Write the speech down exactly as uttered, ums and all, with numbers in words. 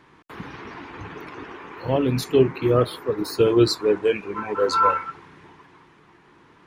All in-store kiosks for the service were then removed as well.